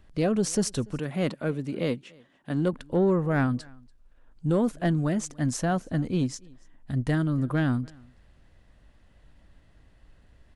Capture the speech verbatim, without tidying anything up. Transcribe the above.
The elder sister put her head over the edge and looked all around, north and west and south and east, and down on the ground.